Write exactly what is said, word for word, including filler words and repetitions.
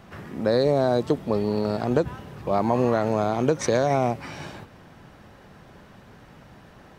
để chúc mừng anh Đức và mong rằng là anh Đức sẽ